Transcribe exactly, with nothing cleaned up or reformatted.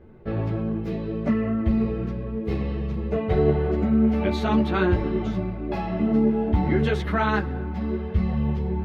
And sometimes you're just crying